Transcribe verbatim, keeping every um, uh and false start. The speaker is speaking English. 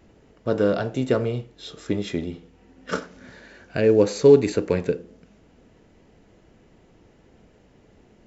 but the aunty tell me s~ finish already I was so disappointed